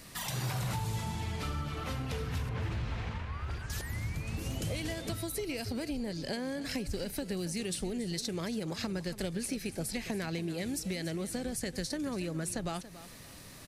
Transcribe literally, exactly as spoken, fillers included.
إلى تفاصيل أخبارنا الآن، حيث أفاد وزير الشؤون الاجتماعية محمد الطرابلسي في تصريح إعلامي أمس بأن الوزارة ستجتمع يوم السبت